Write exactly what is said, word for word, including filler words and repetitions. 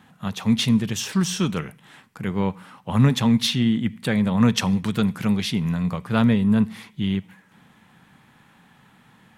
정치인들의 술수들, 그리고 어느 정치 입장이든 어느 정부든 그런 것이 있는 것, 그 다음에 있는 이